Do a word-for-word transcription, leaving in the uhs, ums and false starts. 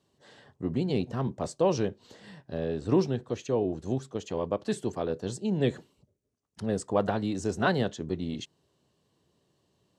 W Lublinie i tam pastorzy z różnych kościołów, dwóch z kościoła baptystów, ale też z innych, składali zeznania, czy byli